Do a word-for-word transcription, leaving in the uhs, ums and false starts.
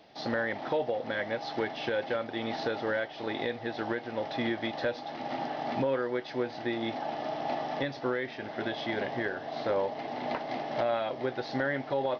samarium cobalt magnets, which uh, John Bedini says were actually in his original T U V test motor, which was the inspiration for this unit here. So uh, with the samarium cobalt